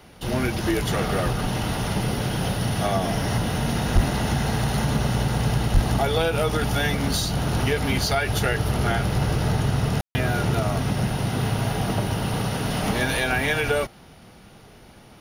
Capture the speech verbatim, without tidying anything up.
wanted to be a truck driver. Um, I let other things get me sidetracked from that, and um, and, and I ended up